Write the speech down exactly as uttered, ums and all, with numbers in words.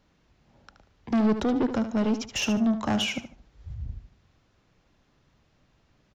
на ютубе как варить пшенную кашу